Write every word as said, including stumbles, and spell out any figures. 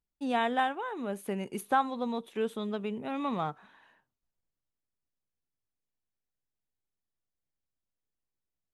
yerler var mı senin? İstanbul'da mı oturuyorsun onu da bilmiyorum ama.